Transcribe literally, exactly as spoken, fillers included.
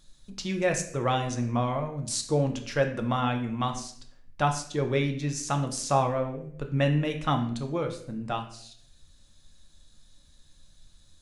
Eat you yes the rising morrow, and scorn to tread the mire you must. Dust your wages, son of sorrow, but men may come to worse than dust.